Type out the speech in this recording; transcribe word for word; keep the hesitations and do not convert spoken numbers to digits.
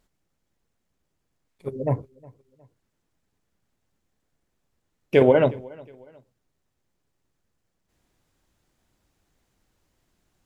Qué bueno, qué bueno.